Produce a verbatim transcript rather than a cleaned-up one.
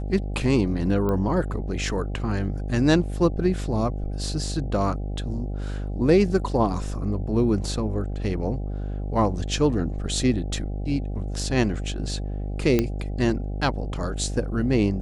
It came in a remarkably short time, and then Flippity-Flop assisted Dot to lay the cloth on the blue and silver table, while the children proceeded to eat of the sandwiches, cake, and apple tarts that remained